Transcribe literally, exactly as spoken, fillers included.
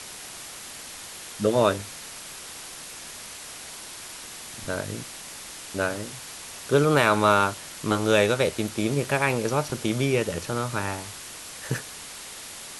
Đúng rồi. Đấy, đấy. Cứ lúc nào mà mà người có vẻ tím tím thì các anh lại rót cho tí bia để cho nó hòa.